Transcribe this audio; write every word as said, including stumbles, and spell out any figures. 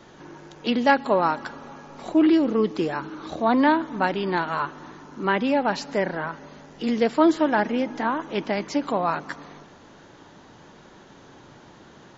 Hildakoak: Juli Urrutia, Juana Barinaga, Maria Basterra, Ildefonso Larrieta eta etxekoak: